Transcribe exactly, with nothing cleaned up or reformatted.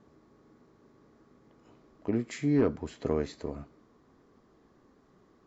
включи обустройство